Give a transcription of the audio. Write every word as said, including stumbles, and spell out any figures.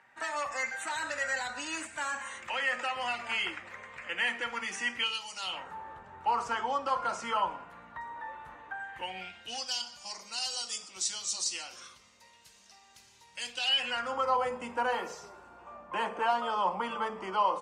Exámenes de la vista. Hoy estamos aquí, en este municipio de Bonao, por segunda ocasión, con una jornada de inclusión social. Esta es la número veintitrés de este año dos mil veintidós.